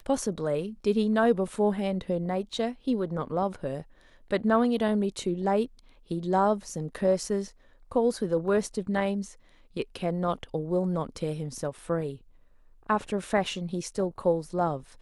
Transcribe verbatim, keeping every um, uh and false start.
Possibly, did he know beforehand her nature, he would not love her, but knowing it only too late, he loves and curses, calls her the worst of names, yet cannot or will not tear himself free. After a fashion he still calls love,